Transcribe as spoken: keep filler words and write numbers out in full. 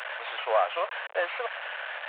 不是说啊，说呃是。